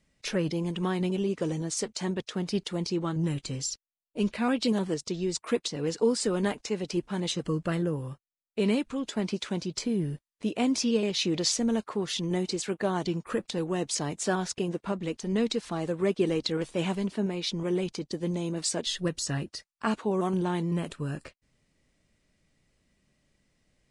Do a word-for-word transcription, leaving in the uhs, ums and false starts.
Trading and mining illegal in a September twenty twenty-one notice. Encouraging others to use crypto is also an activity punishable by law. In April twenty twenty-two, the N T A issued a similar caution notice regarding crypto websites, asking the public to notify the regulator if they have information related to the name of such website, app or online network.